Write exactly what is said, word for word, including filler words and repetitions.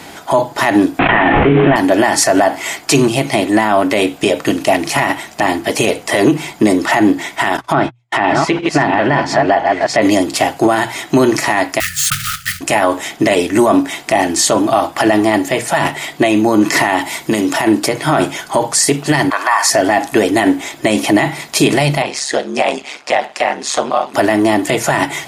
หกพันห้าร้อยล้านดอลลาร์สหรัฐจึงเฮ็ดให้ลาวได้เปรียบดุลการค้าต่างประเทศถึง หนึ่งพันห้าร้อยห้าสิบ ล้านดอลลาร์สหรัฐแต่เนื่องจากว่ามูลค่าการกล่าวได้รวมการส่งออกพลังงานไฟฟ้าในมูลค่า หนึ่งพันเจ็ดร้อยหกสิบ ล้านดอลลาร์สหรัฐด้วยนั้นในขณะที่รายได้ส่วนใหญ่จากการส่งออกพลังงานไฟฟ้า